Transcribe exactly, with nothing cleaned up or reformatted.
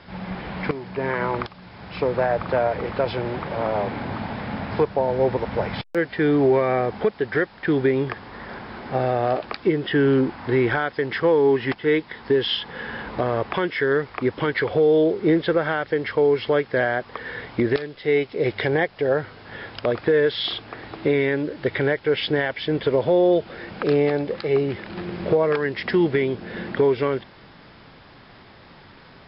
tube down so that uh, it doesn't uh, flip all over the place. In order to uh, put the drip tubing uh, into the half inch hose, you take this uh, puncher, you punch a hole into the half inch hose like that. You then take a connector like this, and the connector snaps into the hole, and a quarter inch tubing goes on